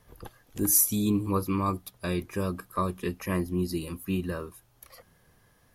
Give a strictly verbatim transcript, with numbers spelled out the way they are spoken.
The scene was marked by drug culture, trans music and free love.